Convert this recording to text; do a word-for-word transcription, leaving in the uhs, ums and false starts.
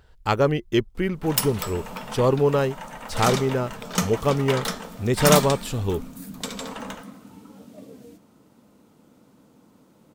আগামী এপ্রিল পর্যন্ত চরমোনাই, ছারমিনা, মোকামিয়া, নেছারাবাদ সহ